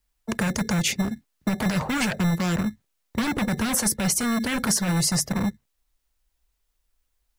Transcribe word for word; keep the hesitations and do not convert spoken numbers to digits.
Это точно. Но куда хуже Анвара. Он попытался спасти не только свою сестру.